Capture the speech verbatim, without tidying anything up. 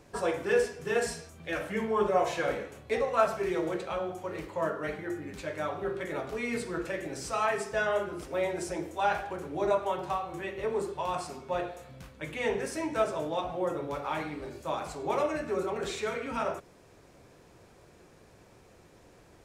It's like this, this, and a few more that I'll show you. In the last video, which I will put a card right here for you to check out, we were picking up leaves, we were taking the sides down, just laying this thing flat, putting wood up on top of it. It was awesome. But again, this thing does a lot more than what I even thought. So what I'm going to do is I'm going to show you how to